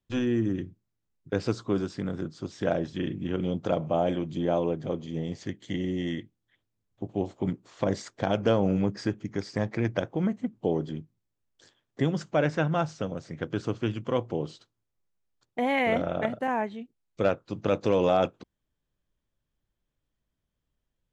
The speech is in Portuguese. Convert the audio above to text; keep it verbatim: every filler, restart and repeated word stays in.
de dessas coisas assim nas redes sociais, de, de reunião de trabalho, de aula de audiência, que o povo com- faz cada uma que você fica sem acreditar. Como é que pode? Tem umas que parece armação, assim, que a pessoa fez de propósito, É, para verdade. para trollar